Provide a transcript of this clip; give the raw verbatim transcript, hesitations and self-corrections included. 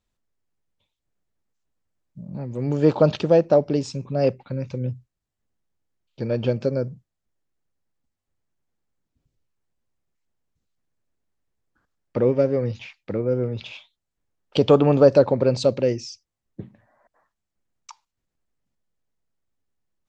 Ah, vamos ver quanto que vai estar o Play cinco na época, né, também. Que não adianta nada. Provavelmente, provavelmente. Porque todo mundo vai estar comprando só pra isso.